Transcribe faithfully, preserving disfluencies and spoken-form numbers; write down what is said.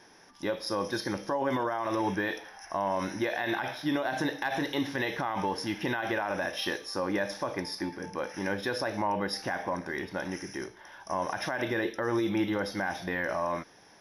Yep, so I'm just gonna throw him around a little bit. Um, yeah, and I, you know, that's an that's an infinite combo, so you cannot get out of that shit. So yeah, it's fucking stupid, but you know, it's just like Marvel versus. Capcom three. There's nothing you could do. Um, I tried to get an early Meteor Smash there. Um,